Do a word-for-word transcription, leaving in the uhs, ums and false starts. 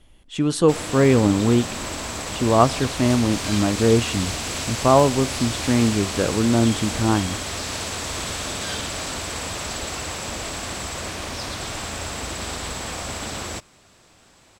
She was so frail and weak. She lost her family in migration and followed with some strangers that were none too kind.